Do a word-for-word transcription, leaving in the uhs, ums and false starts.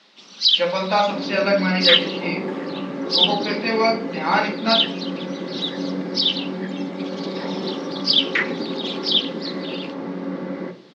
चपलता सबसे अलग मानी जाती थी। तो वो करते वक्त ध्यान इतना